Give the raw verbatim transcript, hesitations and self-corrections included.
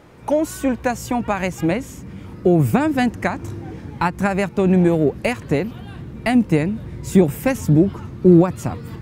consultation par S M S au vingt vingt-quatre à travers ton numéro R T L, M T N, sur Facebook ou WhatsApp.